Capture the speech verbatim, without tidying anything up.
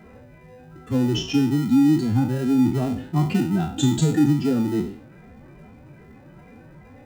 Polish children deemed to have Aryan blood are kidnapped and taken to Germany.